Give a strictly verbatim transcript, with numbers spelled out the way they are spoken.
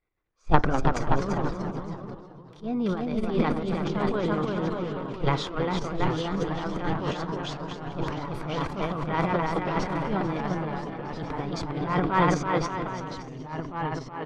Se aprovechaba. ¿Quién iba a decir a mis abuelos que las olas salían de las cosas que para hacer jugar a las ocasiones y para inspirar balsas?